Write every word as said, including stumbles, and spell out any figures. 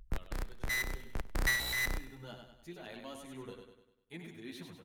ഇരുന്ന ചില അയൽവാസികളോട് എനിക്ക് ദേഷ്യമുണ്ട്.